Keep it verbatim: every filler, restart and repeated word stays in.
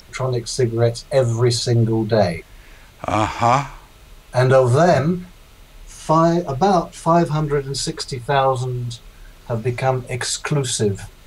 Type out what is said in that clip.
electronic cigarettes every single day. Uh-huh. And of them, five, about five hundred sixty thousand have become exclusive